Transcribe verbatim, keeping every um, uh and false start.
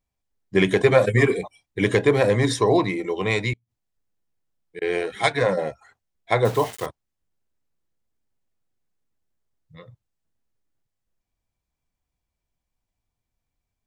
دي اللي كاتبها امير، اللي كاتبها امير سعودي الاغنيه دي. آه، حاجه حاجه تحفه.